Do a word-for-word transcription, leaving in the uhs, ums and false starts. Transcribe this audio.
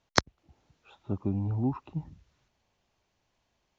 что такое гнилушки